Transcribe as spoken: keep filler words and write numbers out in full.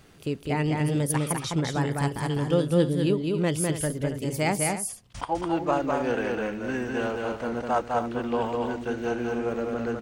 ኢትዮጵያን ዝመጽሐፍ ምዕባለታት አለዶ ዝብልዩ መልስ ፕሬዝዳንት ኢሳያስ خمس بعد غير اللي تنتعطم له تجربة